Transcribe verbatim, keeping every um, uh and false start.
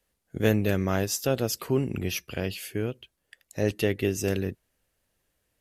Wenn der Meister das Kundengespräch führt, hält der Geselle